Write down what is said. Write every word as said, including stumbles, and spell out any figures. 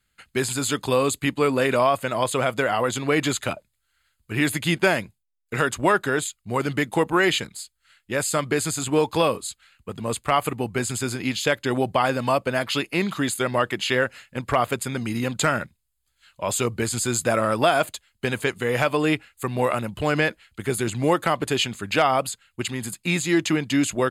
Businesses are closed, people are laid off, and also have their hours and wages cut. But here's the key thing. It hurts workers more than big corporations. Yes, some businesses will close, but the most profitable businesses in each sector will buy them up and actually increase their market share and profits in the medium term. Also, businesses that are left benefit very heavily from more unemployment because there's more competition for jobs, which means it's easier to induce work